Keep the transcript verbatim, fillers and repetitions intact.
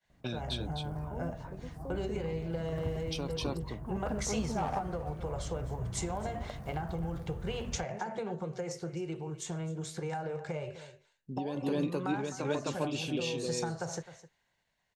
Eh, Cioè, ce ce eh, eh, voglio dire, il, Cer il- certo. il marxismo, quando ha avuto la sua evoluzione, è nato molto prima, cioè anche in un contesto di rivoluzione industriale, ok. Il Diventa momento di diventa di diventa un po' difficile. millenovecentossessanta